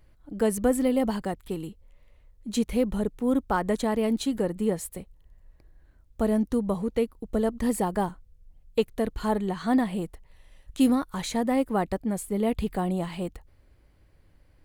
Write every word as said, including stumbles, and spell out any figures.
गजबजलेल्या भागात केली, जिथे भरपूर पादचाऱ्यांची गर्दी असते. परंतु बहुतेक उपलब्ध जागा एकतर फार लहान आहेत किंवा आशादायक वाटत नसलेल्या ठिकाणी आहेत.